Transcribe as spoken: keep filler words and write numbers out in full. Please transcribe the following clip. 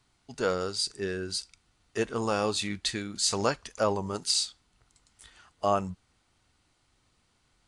does is it allows you to select elements on